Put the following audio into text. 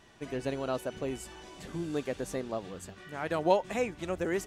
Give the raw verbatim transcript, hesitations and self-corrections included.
think there's anyone else that plays Toon Link at the same level as him. Yeah, I don't. Well, hey, you know, there is